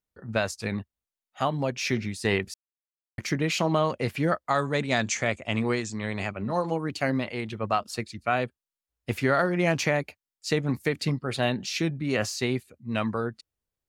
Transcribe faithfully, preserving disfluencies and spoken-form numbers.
investing, how much should you save? A traditional amount, if you're already on track anyways, and you're going to have a normal retirement age of about sixty-five, if you're already on track, saving fifteen percent should be a safe number.